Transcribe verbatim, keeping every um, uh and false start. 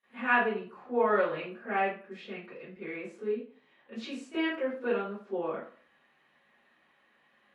Have any quarreling, cried Grushenka imperiously, and she stamped her foot on the floor.